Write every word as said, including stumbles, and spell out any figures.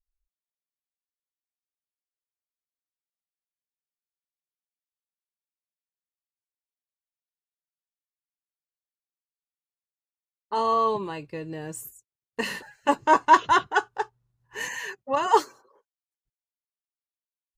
Oh my goodness. Well,